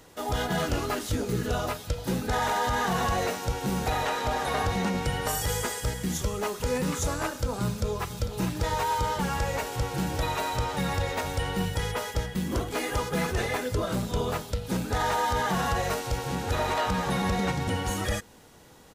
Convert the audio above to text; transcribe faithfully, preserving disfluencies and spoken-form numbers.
I wanna lose your love tonight, tonight. Solo quiero usar tu amor tonight, tonight. No quiero perder tu amor.